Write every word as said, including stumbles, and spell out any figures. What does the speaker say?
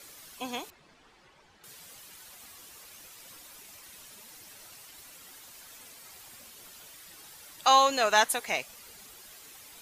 Mhm. Oh, no, that's okay.